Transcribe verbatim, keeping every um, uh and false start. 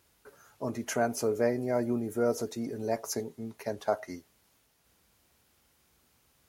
und die Transylvania University in Lexington, Kentucky.